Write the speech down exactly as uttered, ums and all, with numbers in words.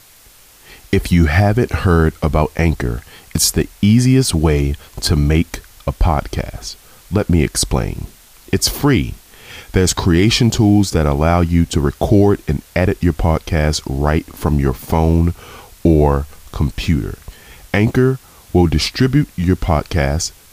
If you haven't heard about Anchor, it's the easiest way to make a podcast. Let me explain. It's free. There's creation tools that allow you to record and edit your podcast right from your phone or computer. Anchor will distribute your podcast